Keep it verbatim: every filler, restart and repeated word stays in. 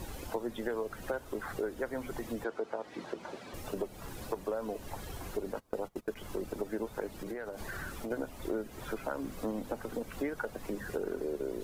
wypowiedzi wielu ekspertów. Ja wiem, że tych interpretacji co do problemu, który nas teraz dotyczy tego wirusa, jest wiele. Natomiast słyszałem na pewno kilka takich